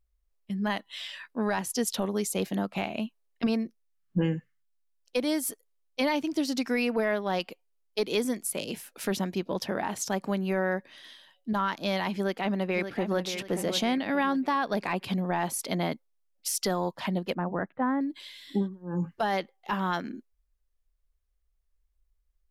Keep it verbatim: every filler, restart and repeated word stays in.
and that rest is totally safe and okay. I mean, mm. it is, and I think there's a degree where like it isn't safe for some people to rest. Like when you're not in, I feel like I'm in a very like privileged a very position privileged around that. Like I can rest and it still kind of get my work done. Mm-hmm. But um,